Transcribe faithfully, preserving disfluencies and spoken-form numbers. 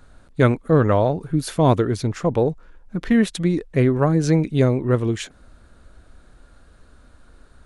Young Ernal, whose father is in trouble, appears to be a rising young revolution.